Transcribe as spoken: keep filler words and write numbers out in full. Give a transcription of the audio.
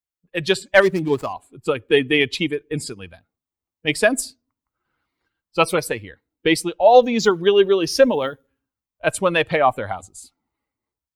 it just, everything goes off. It's like they, they achieve it instantly then. Make sense? So that's what I say here. Basically, all these are really, really similar. That's when they pay off their houses.